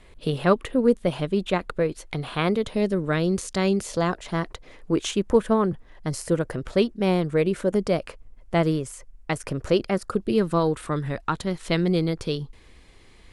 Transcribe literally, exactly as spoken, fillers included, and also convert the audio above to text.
He helped her with the heavy jackboots and handed her the rain-stained slouch hat, which she put on, and stood a complete man ready for the deck, that is, as complete as could be evolved from her utter femininity.